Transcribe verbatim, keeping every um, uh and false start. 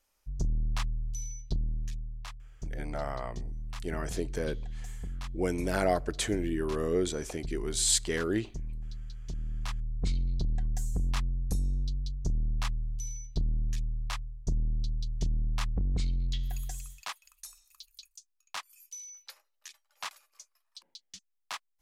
And, um, you know, I think that when that opportunity arose, I think it was scary.